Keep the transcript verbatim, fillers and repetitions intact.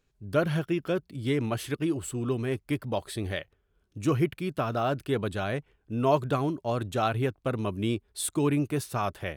درحقیقت، یہ مشرقی اصولوں میں کک باکسنگ ہے جو ہٹ کی تعداد کے بجائے ناک ڈاؤن اور جارحیت پر مبنی اسکورنگ کے ساتھ ہے۔